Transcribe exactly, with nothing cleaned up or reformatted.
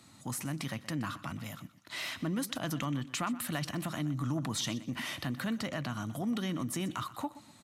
Russland direkte Nachbarn wären. Man müsste also Donald Trump vielleicht einfach einen Globus schenken. Dann könnte er daran rumdrehen und sehen, ach guck,